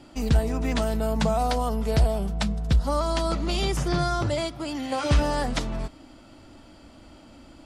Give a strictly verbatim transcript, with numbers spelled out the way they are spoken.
Now you be my number one girl. Hold me slow, make me no rush.